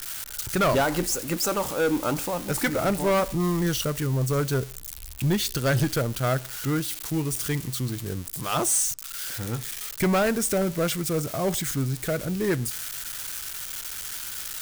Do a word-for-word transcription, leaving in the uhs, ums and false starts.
Genau. Ja, gibt's, gibt's da noch ähm, Antworten? Es gibt Antworten. Hier schreibt jemand, man sollte nicht drei Liter am Tag durch pures Trinken zu sich nehmen. Was? Hä? Gemeint ist damit beispielsweise auch die Flüssigkeit an Lebens.